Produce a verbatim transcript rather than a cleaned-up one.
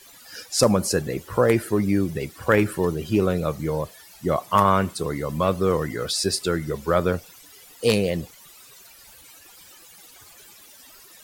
Someone said they pray for you. They pray for the healing of your, your aunt or your mother or your sister, your brother. And